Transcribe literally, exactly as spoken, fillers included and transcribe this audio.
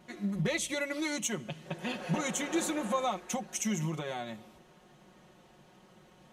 Beş görünümlü üçüm. Bu üçüncü sınıf falan. Çok küçüğüz burada yani.